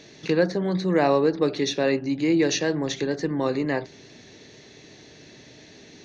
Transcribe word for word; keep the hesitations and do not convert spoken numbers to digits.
مشکلاتمون تو روابط با کشورهای دیگه یا شاید مشکلات مالی نت